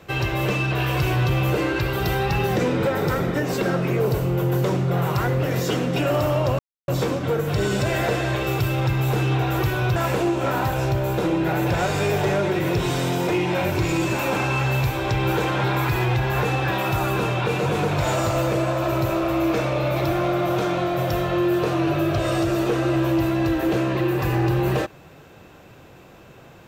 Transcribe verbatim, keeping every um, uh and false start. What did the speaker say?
Nunca antes la vio, nunca antes sintió su perfume. Una fugaz, una tarde de abril y la vida.